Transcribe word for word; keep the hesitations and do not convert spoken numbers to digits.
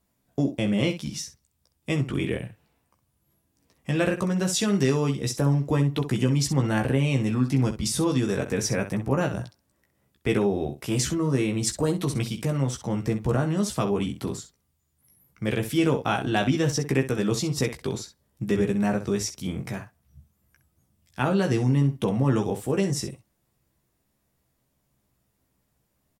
U M X en Twitter. En la recomendación de hoy está un cuento que yo mismo narré en el último episodio de la tercera temporada, pero que es uno de mis cuentos mexicanos contemporáneos favoritos. Me refiero a La vida secreta de los insectos, de Bernardo Esquinca. Habla de un entomólogo forense.